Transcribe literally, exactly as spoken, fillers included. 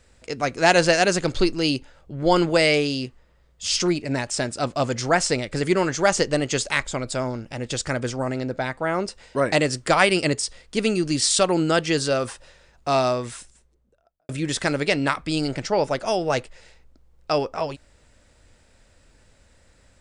It, like, that is a, that is a completely one-way street in that sense of, of addressing it, because if you don't address it, then it just acts on its own, and it just kind of is running in the background. Right. And it's guiding, and it's giving you these subtle nudges of, of, of you just kind of, again, not being in control of, like, oh, like, oh, oh,